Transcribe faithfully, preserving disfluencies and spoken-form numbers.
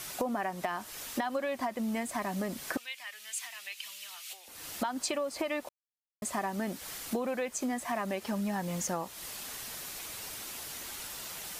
고 말한다. 나무를 다듬는 사람은 금을 다루는 사람을 격려하고 망치로 쇠를 고는 사람은 모루를 치는 사람을 격려하면서